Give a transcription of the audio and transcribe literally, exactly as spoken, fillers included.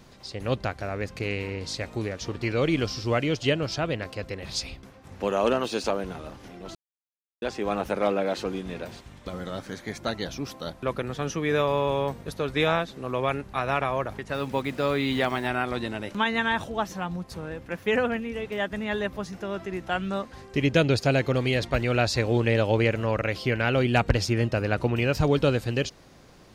Se nota cada vez que se acude al surtidor y los usuarios ya no saben a qué atenerse. Por ahora no se sabe nada. No sé si van a cerrar las gasolineras. La verdad es que está que asusta. Lo que nos han subido estos días nos lo van a dar ahora. He echado un poquito y ya mañana lo llenaré. Mañana es jugársela mucho, ¿eh? Prefiero venir hoy que ya tenía el depósito tiritando. Tiritando está la economía española según el gobierno regional. Hoy la presidenta de la comunidad ha vuelto a defender